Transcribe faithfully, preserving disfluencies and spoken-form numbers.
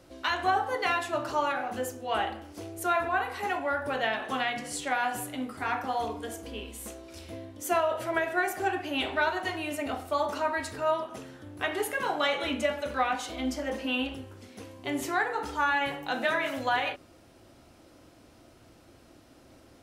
I love the natural color of this wood, so I want to kind of work with it when I distress and crackle this piece. So for my first coat of paint, rather than using a full coverage coat, I'm just going to lightly dip the brush into the paint and sort of apply a very light